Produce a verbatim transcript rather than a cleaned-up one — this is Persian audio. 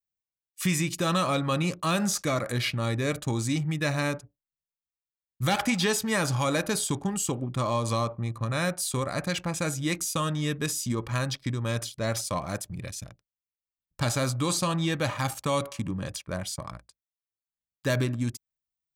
فیزیکدان آلمانی آنسگار اشنایدر توضیح می‌دهد وقتی جسمی از حالت سکون سقوط آزاد می‌کند، سرعتش پس از یک ثانیه به سی و پنج کیلومتر در ساعت می‌رسد. پس از دو ثانیه به هفتاد کیلومتر در ساعت. دبلیو تی